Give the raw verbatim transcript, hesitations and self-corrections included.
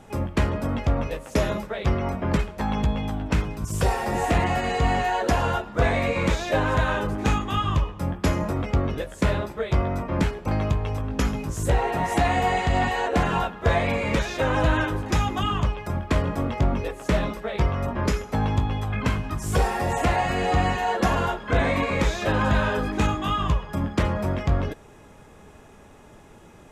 Let's celebrate. Celebration. Come on. Let's celebrate. Celebration. Come on. Let's celebrate. Celebration. Come on.